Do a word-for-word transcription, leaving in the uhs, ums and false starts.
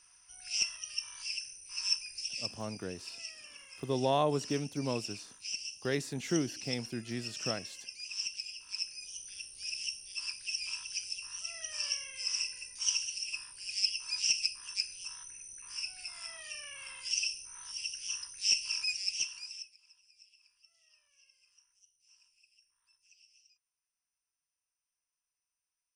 upon grace. For the law was given through Moses. Grace and truth came through Jesus Christ.